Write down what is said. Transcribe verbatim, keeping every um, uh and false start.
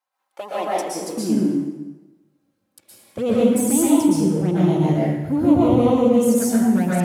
They went to two. They didn't say to one another, who will always surprise